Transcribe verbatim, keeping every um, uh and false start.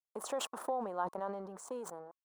It stretched before me like an unending season,